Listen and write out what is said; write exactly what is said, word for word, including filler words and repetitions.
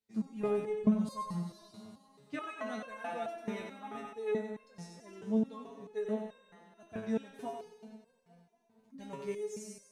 tú y hoy con nosotros. Quiero recordarte algo, es que realmente el mundo entero ha perdido el enfoque de lo que es